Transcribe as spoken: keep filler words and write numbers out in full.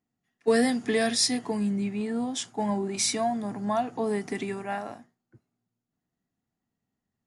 Puede emplearse con individuos con audición normal o deteriorada.